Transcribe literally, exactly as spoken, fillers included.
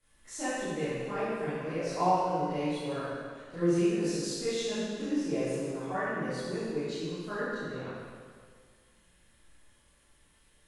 accepting them, quite frankly, as all in the day's work. There was even a suspicion of enthusiasm in the heartiness with which he referred to them.